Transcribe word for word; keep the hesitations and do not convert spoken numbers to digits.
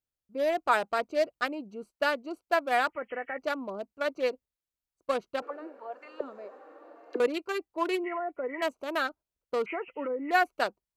वेळ पाळपाचेर आनी ज्युस्ता ज्युस्त वेळापत्रकाच्या म्हत्वाचेर स्पश्टपणान भर दिल्लो हांवें. तरिकय कूडी निवळ करिनासतना तश्योच उडयल्ल्यो आसतात.